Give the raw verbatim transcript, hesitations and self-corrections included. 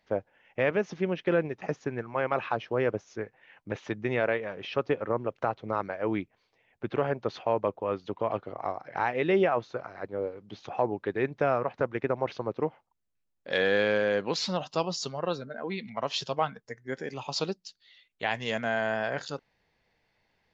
فهي بس في مشكله ان تحس ان المايه مالحه شويه بس. بس الدنيا رايقه، الشاطئ الرمله بتاعته ناعمه قوي. بتروح انت اصحابك واصدقائك ع- عائليه او ص- يعني بالصحاب وكده. انت رحت قبل كده مرسى مطروح؟ أه بص انا رحتها بس مره زمان قوي، ما اعرفش طبعا التجديدات ايه اللي حصلت. يعني انا اخر